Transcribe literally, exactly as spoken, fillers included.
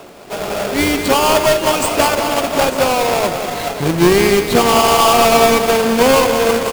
بیتاب مستر مرتضی بیتاب